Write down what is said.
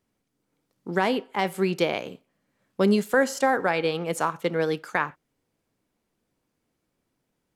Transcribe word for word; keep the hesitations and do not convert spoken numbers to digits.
Write every day. When you first start writing, it's often really crap.